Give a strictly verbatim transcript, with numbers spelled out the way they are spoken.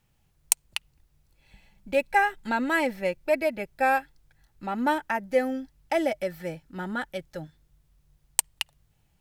Ɖeka mama eve kpeɖe ɖeka mama ade ŋu ele eve mama etɔ̃.